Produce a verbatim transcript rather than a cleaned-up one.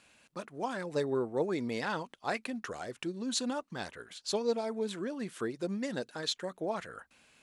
But while they were rowing me out, I contrived to loosen up matters so that I was really free the minute I struck water.